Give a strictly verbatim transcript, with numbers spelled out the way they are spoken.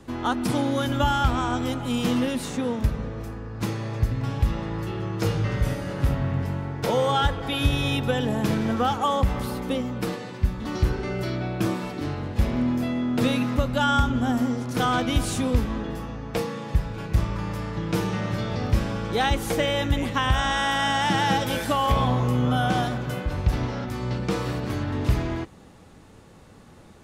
att troen var en illusion och att Bibeln var uppspinn, byggd på gammel tradition. Jag ser min Herre komma.